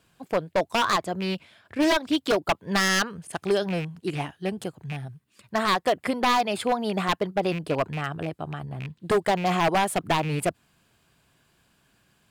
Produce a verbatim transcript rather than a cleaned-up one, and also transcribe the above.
ฝนตกก็อาจจะมีเรื่องที่เกี่ยวกับน้ำสักเรื่องนึงอีกแล้วเรื่องเกี่ยวกับน้ำนะคะเกิดขึ้นได้ในช่วงนี้นะคะเป็นประเด็นเกี่ยวกับน้ำอะไรประมาณนั้นดูกันนะคะว่าสัปดาห์นี้จะ